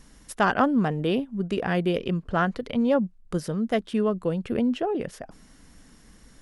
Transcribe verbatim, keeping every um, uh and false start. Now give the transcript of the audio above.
Start on Monday with the idea implanted in your bosom that you are going to enjoy yourself.